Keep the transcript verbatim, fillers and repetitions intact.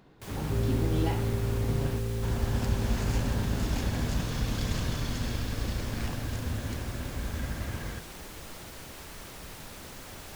กินพวกนี้แหละ